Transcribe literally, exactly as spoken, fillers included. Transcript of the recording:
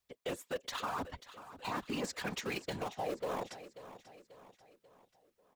is the top happiest country in the whole world.